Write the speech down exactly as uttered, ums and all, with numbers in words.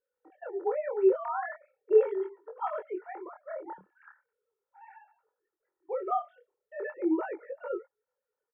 where we are in the policy framework right now. We're not anything like uh,